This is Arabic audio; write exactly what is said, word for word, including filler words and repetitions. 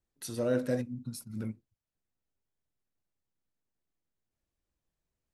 زراير تاني ممكن استخدمها.